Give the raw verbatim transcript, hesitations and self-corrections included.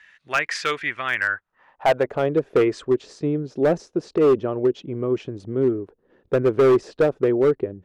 like Sophie Viner, had the kind of face which seems less the stage on which emotions move than the very stuff they work in.